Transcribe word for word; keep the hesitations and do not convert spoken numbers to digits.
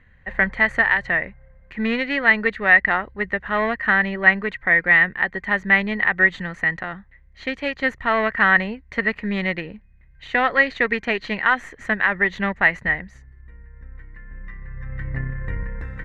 from Tessa Atto, Community Language Worker with the Palawakani Language Program at the Tasmanian Aboriginal Centre. She teaches Palawakani to the community. Shortly, she'll be teaching us some Aboriginal place names.